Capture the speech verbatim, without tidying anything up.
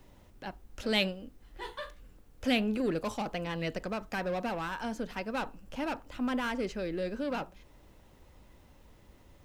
แบบเพลงเพลงอยู่แล้วก็ขอแต่งงานเลยแต่ก็แบบกลายเป็นว่าแบบว่าเออสุดท้ายก็แบบแค่แบบธรรมดาเฉยๆเลยก็คือแบบ